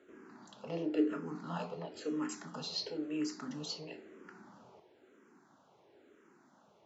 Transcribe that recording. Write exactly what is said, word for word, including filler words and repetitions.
A little bit I won't lie, but not so much because it's too me is producing it.